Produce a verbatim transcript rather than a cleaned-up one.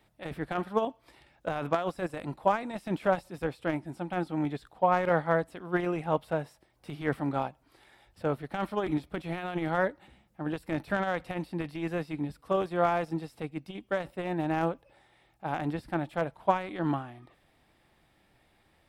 if you're comfortable. Uh, the Bible says that in quietness and trust is their strength. And sometimes when we just quiet our hearts, it really helps us to hear from God. So if you're comfortable, you can just put your hand on your heart. And we're just going to turn our attention to Jesus. You can just close your eyes and just take a deep breath in and out. Uh, and just kind of try to quiet your mind.